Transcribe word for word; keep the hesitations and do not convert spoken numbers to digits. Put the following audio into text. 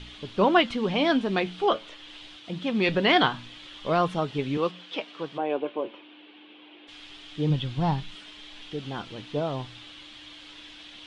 Let go my two hands and my foot, and give me a banana, or else I'll give you a kick with my other foot. The image of Rex did not let go.